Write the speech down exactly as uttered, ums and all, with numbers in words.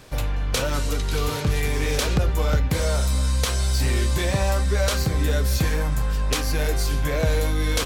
Оппортунили на бога. Тебе обязан я всем, и за тебя я